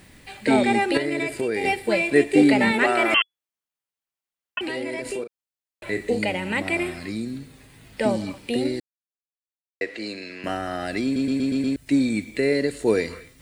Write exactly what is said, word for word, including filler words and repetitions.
Títere fue de Timarín. Ucaramácara, Topín, de Timarín, títere fue.